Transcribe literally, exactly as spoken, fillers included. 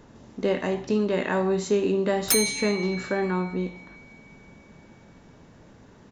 that I think that I will say industrial strength in front of it